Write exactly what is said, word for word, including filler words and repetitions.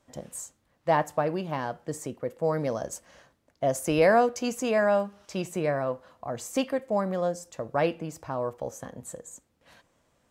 sentence. That's why we have the secret formulas. S C arrow, T C arrow, T C arrow are secret formulas to write these powerful sentences.